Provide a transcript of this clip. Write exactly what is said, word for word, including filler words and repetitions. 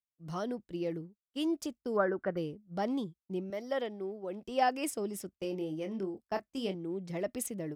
ಭಾನುಪ್ರಿಯಳು ಕಿಂಚಿತ್ತೂ ಅಳುಕದೆ ಬನ್ನಿ ನಿಮ್ಮೆಲ್ಲರನ್ನೂ ಒಂಟಿಯಾಗೇ ಸೋಲಿಸುತ್ತೇನೆ ಎಂದು ಕತ್ತಿಯನ್ನು ಝಳಪಿಸಿದಳು